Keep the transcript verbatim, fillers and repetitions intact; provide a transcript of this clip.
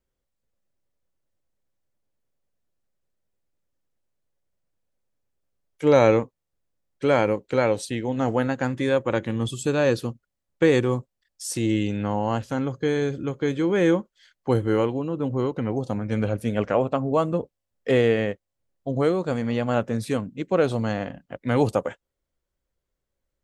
Claro, claro, claro, sigo una buena cantidad para que no suceda eso, pero si no están los que, los que yo veo, pues veo algunos de un juego que me gusta, ¿me entiendes? Al fin y al cabo están jugando eh, un juego que a mí me llama la atención y por eso me, me gusta, pues.